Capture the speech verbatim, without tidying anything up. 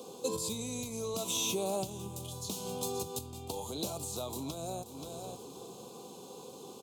Тіла вщерть, погляд завмер.